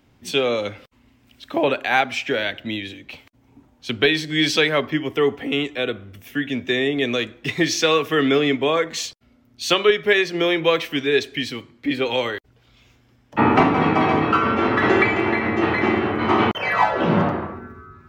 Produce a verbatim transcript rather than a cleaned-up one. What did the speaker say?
It's uh, it's called abstract music. So basically, it's like how people throw paint at a freaking thing and like sell it for a million bucks. Somebody pays a million bucks for this piece of piece of art.